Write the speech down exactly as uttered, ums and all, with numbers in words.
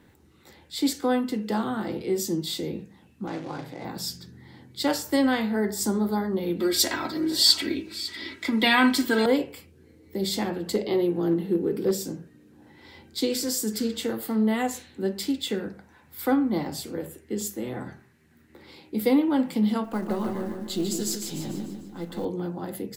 "She's going to die, isn't she?" my wife asked. Just then I heard some of our neighbors out in the street. "Come down to the lake," they shouted to anyone who would listen. Jesus, the teacher from Naz- the teacher from Nazareth, is there. "If anyone can help our daughter, Jesus can," I told my wife